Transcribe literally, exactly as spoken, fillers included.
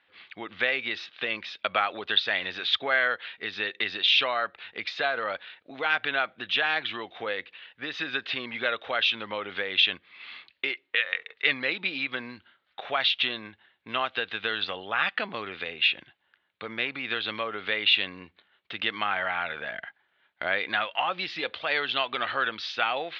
what Vegas thinks about what they're saying. Is it square? Is it is it sharp, et cetera? Wrapping up the Jags real quick, this is a team you got to question their motivation. It, uh, and maybe even question not that, that there's a lack of motivation, but maybe there's a motivation to get Meyer out of there. Right? Now, obviously, a player is not going to hurt himself,